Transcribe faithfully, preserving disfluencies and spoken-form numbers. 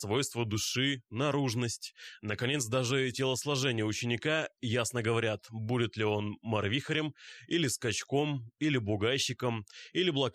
свойства души, наружность, наконец, даже телосложение ученика ясно говорят, будет ли он морвихарем, или скачком, или бугайщиком, или блокадом,